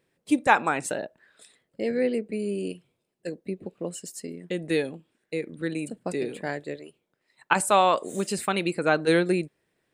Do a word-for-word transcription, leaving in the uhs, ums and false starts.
keep that mindset. It really be the people closest to you. It do. It really do. It's a fucking do. tragedy. I saw, which is funny because I literally